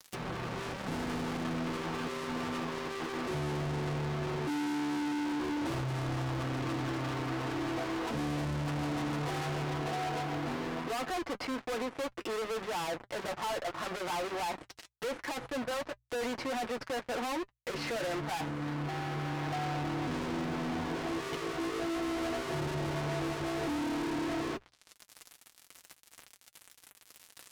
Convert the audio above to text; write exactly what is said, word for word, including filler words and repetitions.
Welcome to two forty-six Edenwood Drive in the heart of Humber Valley West. This custom-built thirty-two hundred square foot home is sure to impress.